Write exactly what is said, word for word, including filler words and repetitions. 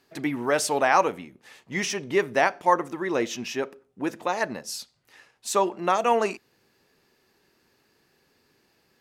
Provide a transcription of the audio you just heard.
to be wrestled out of you. You should give that part of the relationship with gladness. So not only